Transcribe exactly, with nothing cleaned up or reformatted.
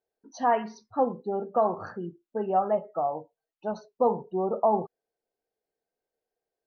Trais powdr golchi biolegol dros bowdr olchi.